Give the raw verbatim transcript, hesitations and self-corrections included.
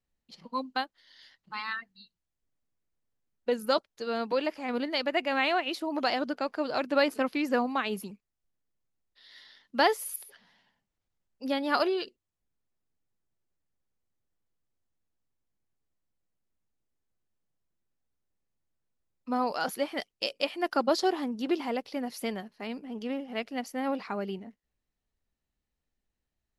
مش هم. فيعني بالظبط، بقول لك هيعملوا لنا اباده جماعيه ويعيشوا هم بقى، ياخدوا كوكب الارض بقى يتصرفوا فيه زي هم عايزين. بس يعني هقول. ما هو اصل احنا احنا كبشر هنجيب الهلاك لنفسنا، فاهم؟ هنجيب الهلاك لنفسنا واللي حوالينا.